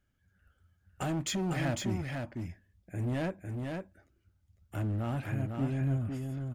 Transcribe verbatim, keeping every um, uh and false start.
I'm too I'm happy, too happy, and yet, and yet, I'm not I'm happy, not enough. happy enough.